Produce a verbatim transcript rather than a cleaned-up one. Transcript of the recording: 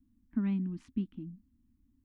Karain was speaking.